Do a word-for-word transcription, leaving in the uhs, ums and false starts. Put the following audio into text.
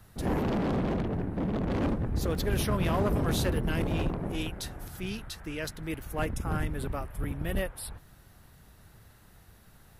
So it's going to show me all of them are set at ninety-eight feet. The estimated flight time is about three minutes.